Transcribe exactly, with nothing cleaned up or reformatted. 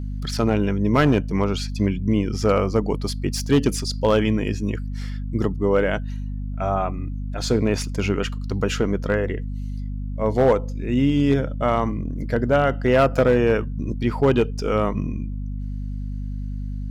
персональное внимание, ты можешь с этими людьми за, за год успеть встретиться с половиной из них, грубо говоря, а, особенно если ты живешь в какой-то большой метроэрии. Вот, и а, когда креаторы приходят... А,